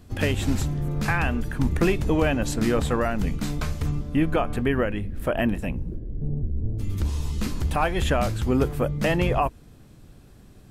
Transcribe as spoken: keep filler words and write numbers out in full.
patience, and complete awareness of your surroundings. You've got to be ready for anything. Tiger sharks will look for any opportunity